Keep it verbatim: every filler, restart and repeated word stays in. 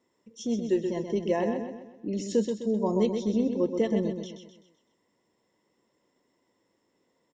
Si l'électricité devient égale, il se trouve en équilibre thermique.